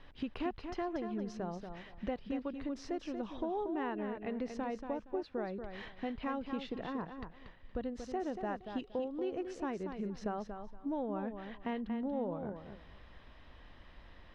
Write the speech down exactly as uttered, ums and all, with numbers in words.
He kept telling himself that he would consider the whole matter and decide what was right and how he should act. But instead of that, he only excited himself more and more.